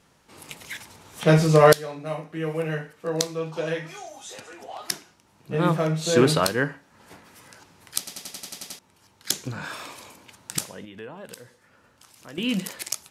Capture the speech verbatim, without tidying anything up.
Chances are you'll not be a winner for one of those bags. Anytime soon. Suicider. Not what I needed either. I need